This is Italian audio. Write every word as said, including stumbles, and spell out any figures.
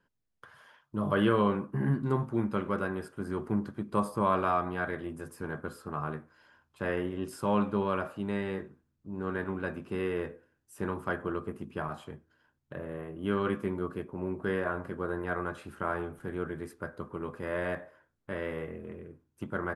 No, io non punto al guadagno esclusivo, punto piuttosto alla mia realizzazione personale. Cioè, il soldo alla fine non è nulla di che se non fai quello che ti piace. Eh, io ritengo che comunque anche guadagnare una cifra inferiore rispetto a quello che è, eh, ti permette